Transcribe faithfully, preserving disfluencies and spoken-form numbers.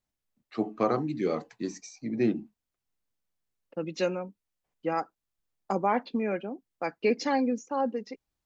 çok param gidiyor artık. Eskisi gibi değil. Tabii canım. Ya abartmıyorum. Bak geçen gün sadece